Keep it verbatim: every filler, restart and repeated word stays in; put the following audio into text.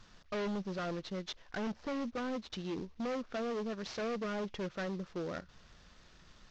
Oh, Missus Armitage, I am so obliged to you! No fellow was ever so obliged to a friend before."